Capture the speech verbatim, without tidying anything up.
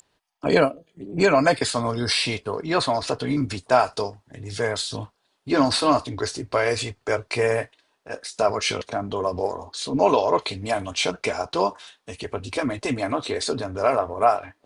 No, io, io non è che sono riuscito, io sono stato invitato, è diverso. Io non sono nato in questi paesi perché eh, stavo cercando lavoro, sono loro che mi hanno cercato e che praticamente mi hanno chiesto di andare a lavorare.